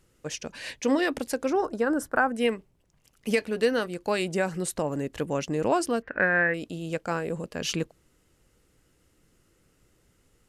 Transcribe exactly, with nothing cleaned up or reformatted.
Що? Чому я про це кажу? Я насправді, як людина, в якої діагностований тривожний розлад, і яка його теж лікує,